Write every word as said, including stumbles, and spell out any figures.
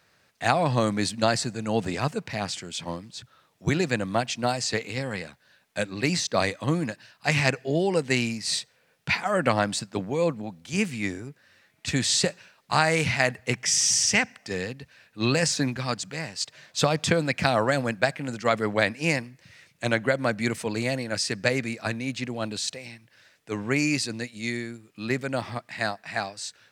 Our home is nicer than all the other pastors' homes. We live in a much nicer area. At least I own it. I had all of these paradigms that the world will give you to set. I had accepted less than God's best. So I turned the car around, went back into the driveway, went in, and I grabbed my beautiful Leanne and I said, baby, I need you to understand the reason that you live in a house